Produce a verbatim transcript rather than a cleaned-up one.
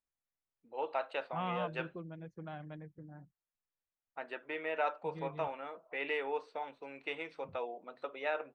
बहुत अच्छा सॉन्ग हाँ है यार। हाँ जब बिल्कुल, मैंने सुना है, मैंने सुना है। हाँ, जब भी मैं रात को जी सोता जी। हूँ ना, पहले वो सॉन्ग सुन के ही सोता हूँ। मतलब यार,